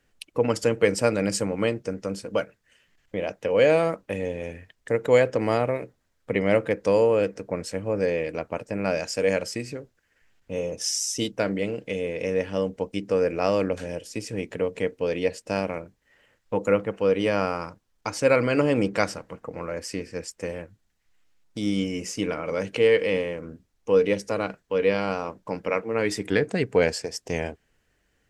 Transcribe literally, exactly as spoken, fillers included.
cómo estoy pensando en ese momento. Entonces, bueno, mira, te voy a, eh, creo que voy a tomar primero que todo de tu consejo de la parte en la de hacer ejercicio. Eh, sí, también eh, he dejado un poquito de lado los ejercicios y creo que podría estar, o creo que podría hacer al menos en mi casa, pues como lo decís, este, y sí, la verdad es que eh, podría estar, a- podría comprarme una bicicleta y pues, este,